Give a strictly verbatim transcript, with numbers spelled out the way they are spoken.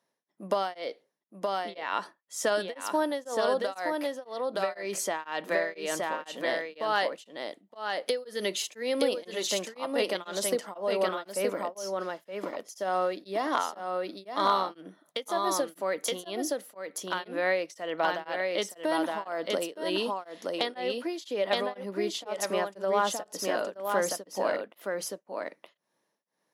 But, but, yeah. So yeah. this one is a so little dark. This one is a little dark. Very sad, very, very unfortunate. Sad, very but, unfortunate. But it was an extremely was interesting an extremely topic, and honestly, probably one, and honestly probably one of my favorites. So, yeah. So, yeah. Um, it's episode um, fourteen. It's episode fourteen. I'm very excited about I'm that. Very excited it's been about hard that. lately. It's been hard lately. And I appreciate everyone who reached out to me after the last episode for support. For support.